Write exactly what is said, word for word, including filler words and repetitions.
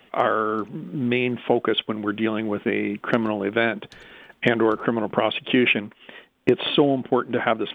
our main focus when we're dealing with a criminal event and or a criminal prosecution. It's so important to have this